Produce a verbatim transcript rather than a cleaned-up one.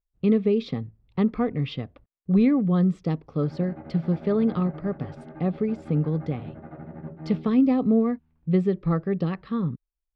innovation, and partnership, we're one step closer to fulfilling our purpose every single day. To find out more, visit Parker dot com.